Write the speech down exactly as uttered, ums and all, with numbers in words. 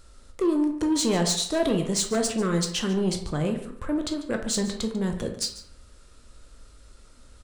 The enthusiasts study this westernized Chinese play for primitive representative methods.